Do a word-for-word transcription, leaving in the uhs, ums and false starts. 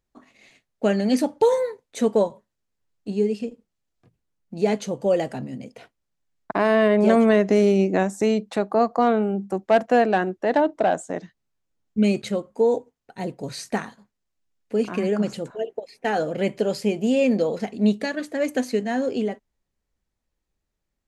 Cuando en eso, ¡pum!, chocó. Y yo dije, ya chocó la camioneta, Ay, ya no me chocó. digas, ¿sí chocó con tu parte delantera o trasera? Me chocó al costado. ¿Puedes Al creerlo? Me chocó costado. al costado, retrocediendo. O sea, mi carro estaba estacionado y la